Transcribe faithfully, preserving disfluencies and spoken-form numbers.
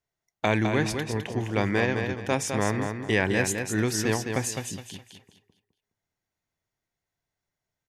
À l'ouest on trouve la mer de Tasman et à l'est l'océan Pacifique.